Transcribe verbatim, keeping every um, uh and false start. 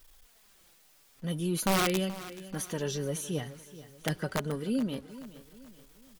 Надеюсь, не рояль, насторожилась я, так как одно время